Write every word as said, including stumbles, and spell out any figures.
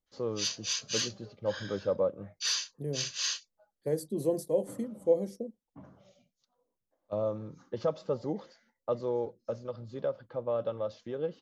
So, sich wirklich durch die Knochen durcharbeiten. Ja. Reist du sonst auch viel, vorher schon? Ähm, ich habe es versucht. Also, als ich noch in Südafrika war, dann war es schwierig.